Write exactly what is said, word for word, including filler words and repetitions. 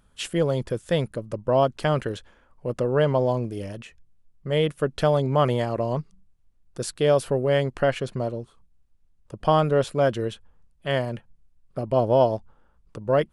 feeling to think of the broad counters with the rim along the edge, made for telling money out on, the scales for weighing precious metals, the ponderous ledgers, and, above all, the bright